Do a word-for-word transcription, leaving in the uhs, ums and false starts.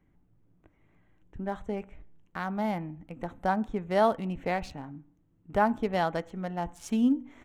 Toen dacht ik, amen. Ik dacht, dank je wel universum. Dank je wel dat je me laat zien